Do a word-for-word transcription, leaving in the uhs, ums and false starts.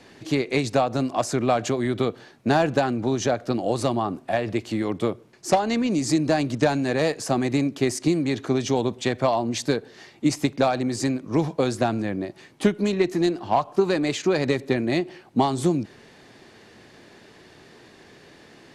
Ki ecdadın asırlarca uyudu, nereden bulacaktın o zaman eldeki yurdu? Sanem'in izinden gidenlere Samet'in keskin bir kılıcı olup cephe almıştı. İstiklalimizin ruh özlemlerini, Türk milletinin haklı ve meşru hedeflerini manzum